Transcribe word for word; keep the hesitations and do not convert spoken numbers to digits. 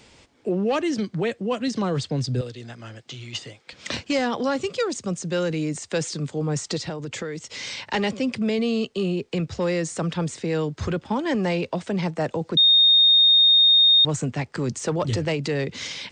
What is what is my responsibility in that moment, do you think? Yeah, well, I think your responsibility is first and foremost to tell the truth. And I think many employers sometimes feel put upon, and they often have that awkward wasn't that good. So what yeah. do they do?